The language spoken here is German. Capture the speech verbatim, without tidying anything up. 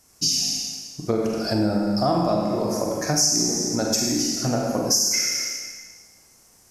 wirkt eine Armbanduhr von Casio natürlich anachronistisch.